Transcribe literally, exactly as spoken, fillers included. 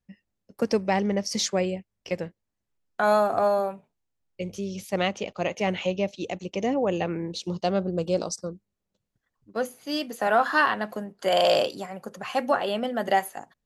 كتب بعلم نفس شوية كده. اه اه. انتي سمعتي قرأتي عن حاجة فيه قبل كده ولا مش مهتمة بالمجال أصلا؟ بصي بصراحة انا كنت، يعني كنت بحبه ايام المدرسة.